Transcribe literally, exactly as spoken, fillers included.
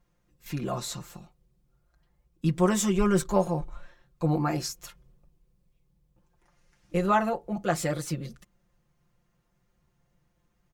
filósofo. Y por eso yo lo escojo como maestro. Eduardo, un placer recibirte.